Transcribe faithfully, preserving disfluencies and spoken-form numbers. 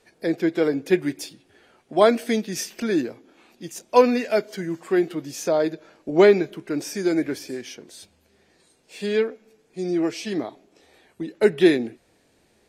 and territorial integrity. One thing is clear. It's only up to Ukraine to decide when to consider negotiations. Here in Hiroshima, we again